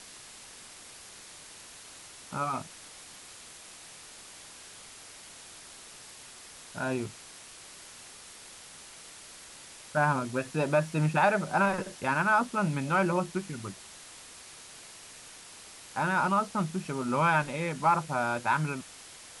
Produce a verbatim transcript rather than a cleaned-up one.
اه. ايوه فاهمك، بس بس مش عارف انا، يعني انا اصلا من النوع اللي هو السوشيبل. انا انا اصلا سوشيبل، اللي هو يعني ايه، بعرف اتعامل